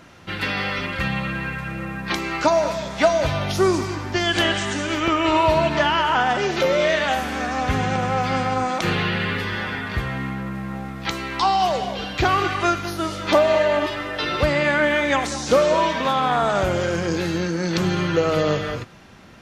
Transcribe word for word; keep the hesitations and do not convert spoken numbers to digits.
Cause your truth is it's true, yeah, yeah. All the comforts of home, wearing your soul blind.